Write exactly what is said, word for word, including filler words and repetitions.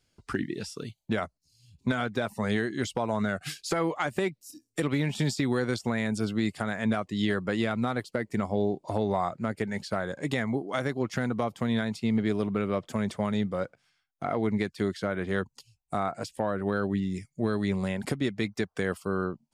previously. Yeah. No, definitely. You're, you're spot on there. So I think it'll be interesting to see where this lands as we kind of end out the year. But yeah, I'm not expecting a whole a whole lot. I'm not getting excited. Again, I think we'll trend above twenty nineteen, maybe a little bit above twenty twenty, but I wouldn't get too excited here uh, as far as where we where we land. Could be a big dip there for